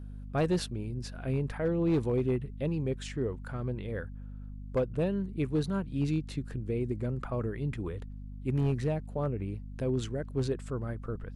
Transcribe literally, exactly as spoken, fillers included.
By this means, I entirely avoided any mixture of common air, but then it was not easy to convey the gunpowder into it in the exact quantity that was requisite for my purpose.